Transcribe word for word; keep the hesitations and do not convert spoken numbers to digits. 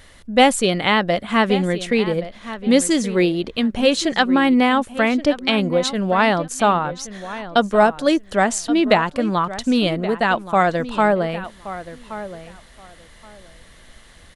Bessie and Abbott having Bessie retreated, Abbott having Missus retreated, Reed, impatient Missus of my Reed, now frantic anguish and wild sobs, and wild abruptly sobs, thrust me abruptly back and locked me in without farther parley.